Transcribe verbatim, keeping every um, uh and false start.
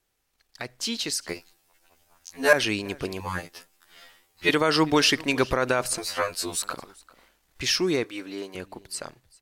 Отеческой даже и не понимает. Перевожу больше книгопродавцам с французского. Пишу и объявления купцам.